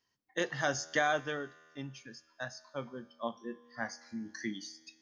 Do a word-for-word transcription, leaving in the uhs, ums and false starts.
It has gathered interest as coverage of it has increased.